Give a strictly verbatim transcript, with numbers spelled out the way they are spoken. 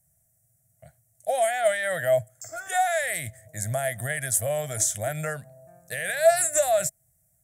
Oh, yeah, here we go. Yay! Is my greatest foe the Slender... It is the